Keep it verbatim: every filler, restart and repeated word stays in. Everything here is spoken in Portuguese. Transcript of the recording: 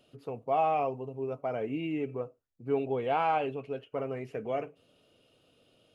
de São Paulo, Botafogo da Paraíba, ver um Goiás, um Atlético Paranaense agora.